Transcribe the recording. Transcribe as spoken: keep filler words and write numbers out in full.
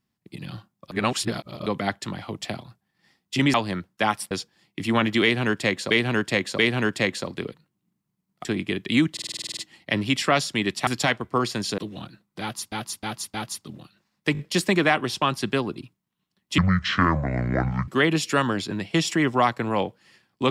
you know, I can always uh, go back to my hotel. Jimmy, tell him that's this. If you want to do eight hundred takes, eight hundred takes, eight hundred takes, I'll do it until you get it. You t- and he trusts me to tell the type of person said the one. That's that's that's that's the one. Think, just think of that responsibility. Jimmy Chamberlin, one of the greatest drummers in the history of rock and roll.